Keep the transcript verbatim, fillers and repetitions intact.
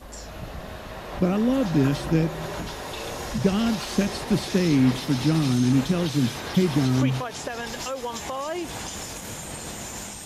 But I love this, that God sets the stage for John, and he tells him, hey, John. three five seven oh one five.